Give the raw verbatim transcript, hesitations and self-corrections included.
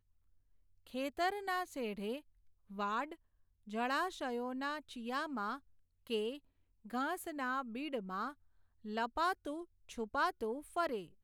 ખેતરના શેઢે, વાડ, જળાશયોના ચિયામાં, કે, ઘાસના બીડમાં, લપાતું છુપાતું ફરે.